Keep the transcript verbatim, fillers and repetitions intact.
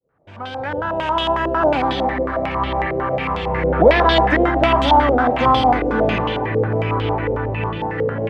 When I think of all I got,